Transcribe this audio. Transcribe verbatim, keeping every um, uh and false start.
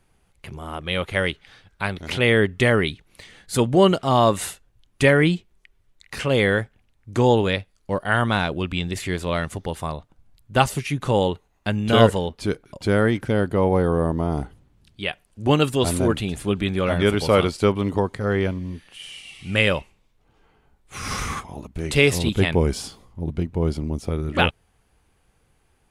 Come on, Mayo Kerry. And mm-hmm. Clare Derry. So one of Derry, Clare, Galway or Armagh will be in this year's All-Ireland football final. That's what you call a novel. Jer- Jer- Derry, Clare, Galway or Armagh. Yeah. One of those and fourteenth will be in the All-Ireland football final. The other side final. Is Dublin, Cork, Kerry and... Mayo. all the big, Tasty all the big boys. All the big boys on one side of the draw. Well,